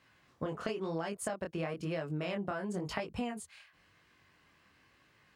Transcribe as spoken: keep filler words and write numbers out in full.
When Clayton lights up at the idea of man buns and tight pants,